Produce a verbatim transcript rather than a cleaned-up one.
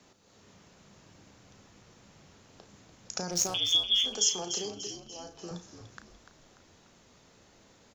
тарзан надо смотреть бесплатно